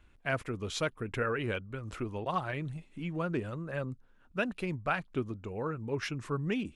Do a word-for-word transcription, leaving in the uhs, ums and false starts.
After the secretary had been through the line, he went in and then came back to the door and motioned for me.